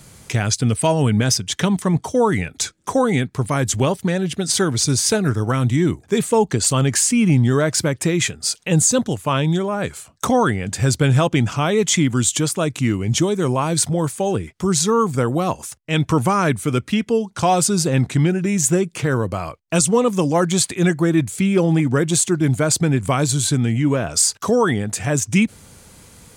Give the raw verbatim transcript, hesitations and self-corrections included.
Cast and the following message come from Corient. Corient provides wealth management services centered around you. They focus on exceeding your expectations and simplifying your life. Corient has been helping high achievers just like you enjoy their lives more fully, preserve their wealth, and provide for the people, causes, and communities they care about. As one of the largest integrated fee-only registered investment advisors in the U S, Corient has deep